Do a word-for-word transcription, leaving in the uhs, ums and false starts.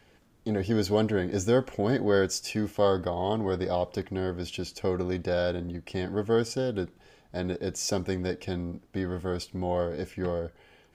you know, he was wondering, is there a point where it's too far gone, where the optic nerve is just totally dead and you can't reverse it? it and it's something that can be reversed more if you're